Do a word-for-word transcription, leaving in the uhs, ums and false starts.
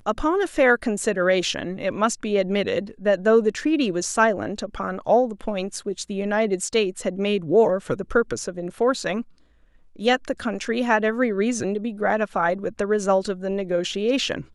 Upon a fair consideration, it must be admitted that though the treaty was silent upon all the points which the United States had made war for the purpose of enforcing, yet the country had every reason to be gratified with the result of the negotiation.